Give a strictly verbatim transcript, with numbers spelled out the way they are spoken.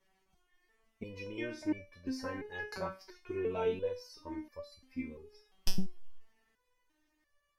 Engineers need to design aircraft to rely less on fossil fuels.